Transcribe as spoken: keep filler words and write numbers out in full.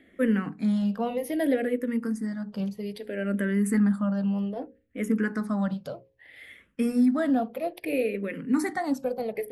Bueno, eh, como mencionas, la verdad yo también considero que el ceviche peruano tal vez es el mejor del mundo, es mi plato favorito. Y bueno, creo que, bueno, no soy tan experta en lo que es